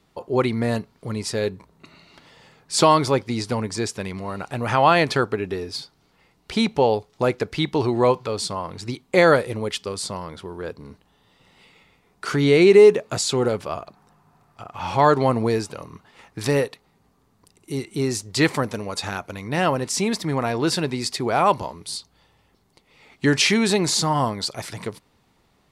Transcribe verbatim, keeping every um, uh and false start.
what he meant when he said songs like these don't exist anymore. And, and how I interpret it is people like the people who wrote those songs, the era in which those songs were written, created a sort of a, a hard-won wisdom that is different than what's happening now. And it seems to me when I listen to these two albums, you're choosing songs, I think of